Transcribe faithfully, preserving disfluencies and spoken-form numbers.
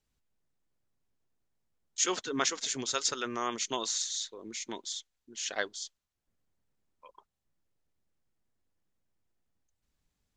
شفت ما شفتش المسلسل لان انا مش ناقص مش ناقص مش عاوز.